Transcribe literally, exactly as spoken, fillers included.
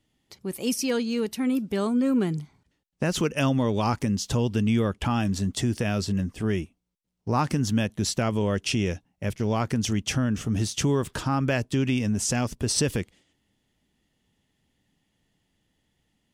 with A C L U attorney Bill Newman. That's what Elmer Lockins told the New York Times in two thousand three. Lockins met Gustavo Archilla after Lockins returned from his tour of combat duty in the South Pacific.